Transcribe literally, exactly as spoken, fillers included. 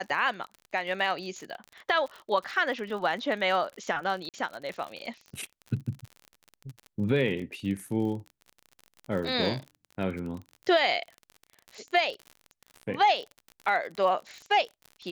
答案嘛，感觉蛮有意思的。但我看的时候就完全没有想到你想的那方面。胃、皮肤、耳朵、嗯、还有什么？对，肺、胃、耳朵、肺、皮